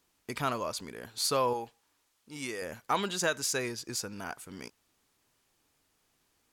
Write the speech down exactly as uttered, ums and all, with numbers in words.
it kind of lost me there. So, yeah, I'm gonna just have to say it's, it's a not for me.